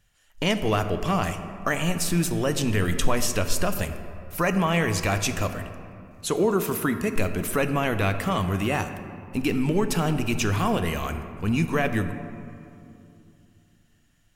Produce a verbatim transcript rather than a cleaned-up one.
Ample Apple Pie, or Aunt Sue's legendary twice-stuffed stuffing, Fred Meyer has got you covered. So order for free pickup at fred meyer dot com or the app, and get more time to get your holiday on when you grab your...